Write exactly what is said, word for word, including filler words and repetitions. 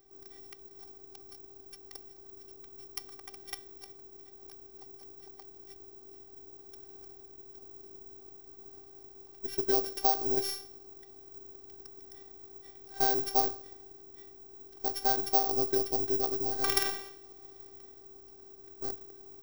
You should be able to tighten this hand tight. That's hand tight. I won't be able to undo that with my hand.